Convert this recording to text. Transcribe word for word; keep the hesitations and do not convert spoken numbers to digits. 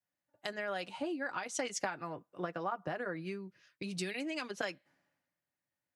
and they're like, hey, your eyesight's gotten a, like a lot better. Are you, are you doing anything? I was like,